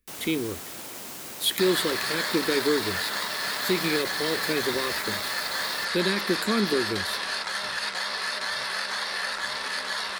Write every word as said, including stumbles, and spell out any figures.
teamwork, skills like active divergence, thinking up all kinds of options, then active convergence,